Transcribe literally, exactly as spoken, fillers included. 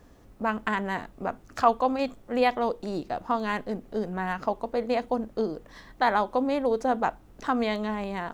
บางอันอะแบบเขาก็ไม่เรียกเราอีกอะพองานอื่นๆมาเขาก็ไปเรียกคนอื่นแต่เราก็ไม่รู้จะแบบทำยังไงอะ